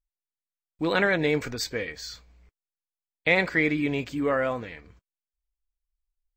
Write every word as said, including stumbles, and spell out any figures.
We'll enter a name for the space, and create a unique U R L name.